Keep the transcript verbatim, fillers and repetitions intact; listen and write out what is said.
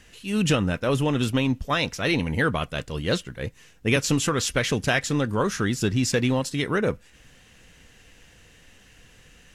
huge on that. That was one of his main planks. I didn't even hear about that till yesterday. They got some sort of special tax on their groceries that he said he wants to get rid of.